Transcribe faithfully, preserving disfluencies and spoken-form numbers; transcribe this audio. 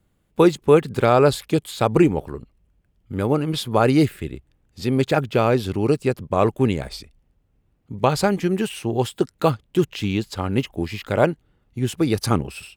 پٔزۍ پٲٹھۍ درالس کیُتھ صبرٕے مۄکلُن۔ مےٚ ووٚن أمِس واریاہہِ پھِرِ زِ مےٚ چھےٚ اکھ جاے ضروٗرت یتھ بالکونی آسہِ۔ باسان چھُم زِ سُہ اوس نہٕ کانٛہہ تیُتھ چیز ژھانڈنٕچ کوٗشش کران یُس بہٕ یژھان اوسُس۔